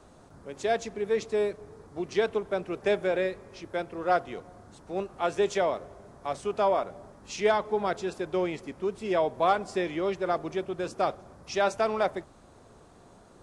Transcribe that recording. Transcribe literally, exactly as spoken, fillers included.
În ceea ce privește bugetul pentru T V R și pentru radio, spun a zecea oară, a suta oară, și acum aceste două instituții iau bani serioși de la bugetul de stat și asta nu le afectează.